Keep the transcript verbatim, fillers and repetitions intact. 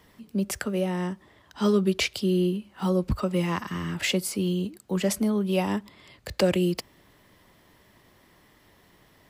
mickovia, holubičky, holubkovia a všetci úžasní ľudia, ktorí